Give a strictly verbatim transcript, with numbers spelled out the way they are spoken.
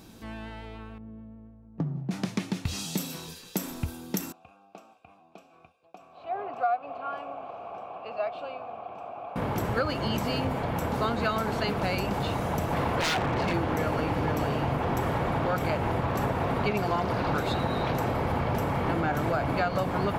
Sharing a driving time is actually really easy as long as y'all are on the same page. You've got to really, really work at getting along with the person, no matter what. You gotta overlook